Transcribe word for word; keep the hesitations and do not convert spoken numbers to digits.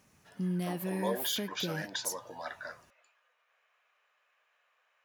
Never pulmons procedents de la comarca.